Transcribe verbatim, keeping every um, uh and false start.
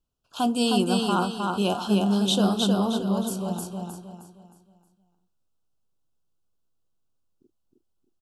看电影的话也很能省很多很多钱。